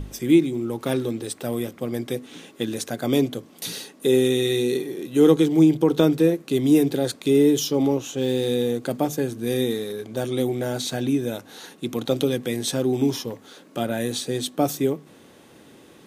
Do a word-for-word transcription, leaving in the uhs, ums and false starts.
civil y un local donde está hoy actualmente el destacamento. Eh, yo creo que es muy importante que mientras que somos eh, capaces de darle una salida y por tanto de pensar un uso para ese espacio,